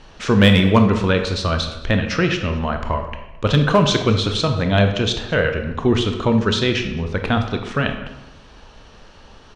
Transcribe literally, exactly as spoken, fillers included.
from any wonderful exercise of penetration on my part, but in consequence of something I have just heard in course of conversation with a Catholic friend.